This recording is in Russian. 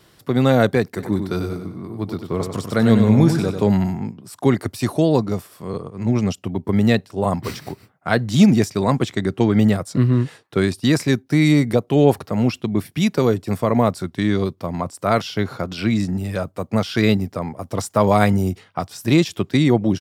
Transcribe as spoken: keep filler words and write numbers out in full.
Вспоминаю опять какую-то вот эту распространенную мысль о том, сколько психологов нужно, чтобы поменять лампочку. Один, если лампочка готова меняться. Угу. То есть, если ты готов к тому, чтобы впитывать информацию, ты ее там от старших, от жизни, от отношений, там, от расставаний, от встреч, то ты ее будешь